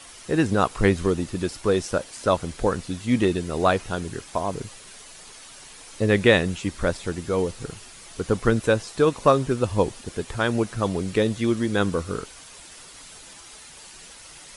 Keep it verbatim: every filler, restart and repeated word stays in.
It is not praiseworthy to display such self-importance as you did in the lifetime of your father." And again she pressed her to go with her, but the princess still clung to the hope that the time would come when Genji would remember her.